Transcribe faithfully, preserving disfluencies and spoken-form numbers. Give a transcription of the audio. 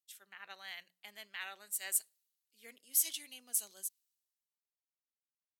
for Madeline, and then Madeline says, "Your you said your name was Elizabeth."